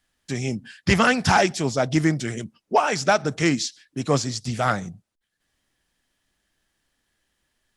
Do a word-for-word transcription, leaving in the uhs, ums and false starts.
to him. Divine titles are given to him. Why is that the case? Because he's divine.